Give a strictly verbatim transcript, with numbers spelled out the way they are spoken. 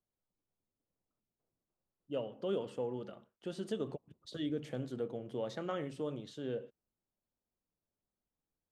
有都有收入的，就是这个工作是一个全职的工作，相当于说你是